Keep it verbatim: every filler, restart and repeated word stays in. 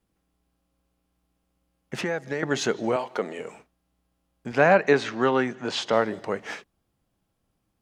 if you have neighbors that welcome you, that is really the starting point.